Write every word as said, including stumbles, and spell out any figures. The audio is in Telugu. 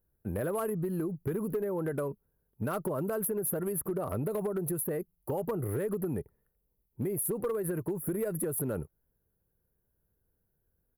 నెలవారీ బిల్లు పెరుగుతూనే ఉండటం, నాకు అందాల్సిన సర్వీస్ కూడా అందకపోవడం చూస్తే కోపం రేగుతుంది. మీ సూపర్వైజర్కు ఫిర్యాదు చేస్తున్నాను.